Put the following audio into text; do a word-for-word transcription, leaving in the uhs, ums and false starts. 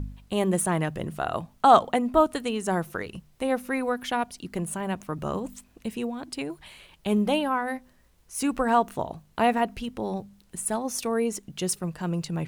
and the sign-up info. Oh, and both of these are free. They are free workshops. You can sign up for both if you want to, and they are super helpful. I've had people sell stories just from coming to my